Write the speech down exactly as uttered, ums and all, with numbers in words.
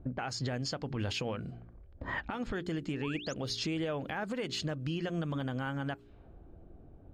taas dyan sa populasyon. Ang fertility rate ng Australia ang average na bilang ng mga nanganganak